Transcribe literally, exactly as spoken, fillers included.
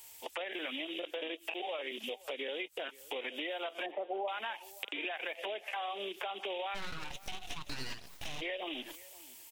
pues los miembros de Cuba y los periodistas por el Día de la Prensa Cubana, y la respuesta a un canto bajo dieron